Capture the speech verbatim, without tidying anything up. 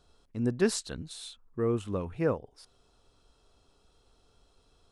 In the distance rose low hills.